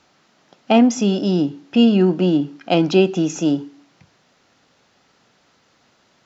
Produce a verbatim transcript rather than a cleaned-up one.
M C E P U B and J T C